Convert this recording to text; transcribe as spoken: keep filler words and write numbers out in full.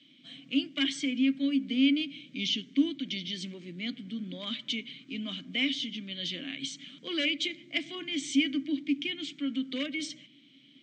em parceria com o I D E N, Instituto de Desenvolvimento do Norte e Nordeste de Minas Gerais. O leite é fornecido por pequenos produtores